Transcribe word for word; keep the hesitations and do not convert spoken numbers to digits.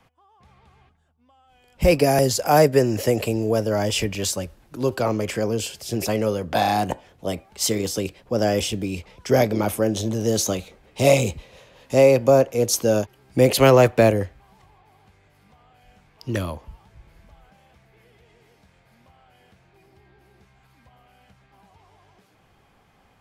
Hey guys, I've been thinking whether I should just, like, look on my trailers, since I know they're bad, like, seriously, whether I should be dragging my friends into this, like, hey, hey, but it's the makes my life better. No.